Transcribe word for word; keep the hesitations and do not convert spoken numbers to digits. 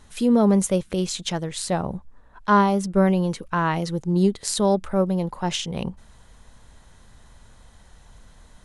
Few moments they faced each other so, eyes burning into eyes with mute soul probing and questioning.